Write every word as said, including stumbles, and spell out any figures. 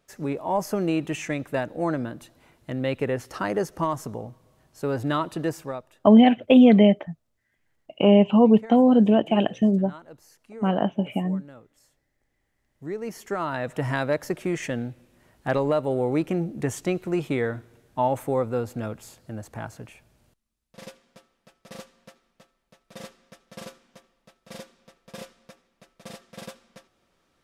We also need to shrink that ornament and make it as tight as possible so as not to disrupt. أو نعرف أي داتا، فهو بيتطور دلوقتي على الأساس ده مع الأسف يعني. Really strive to have execution at a level where we can distinctly hear all four of those notes in this passage.